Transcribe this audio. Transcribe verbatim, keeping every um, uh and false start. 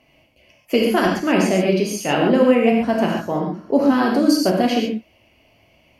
Fil-fatt Marsa rreġistraw l-ewwel rebħa tagħhom u ħadu sebgħatax-il